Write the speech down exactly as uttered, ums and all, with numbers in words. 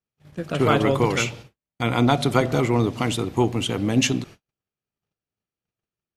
I think that's to right have recourse. And, and that's, in fact, that was one of the points that the Pope himself mentioned.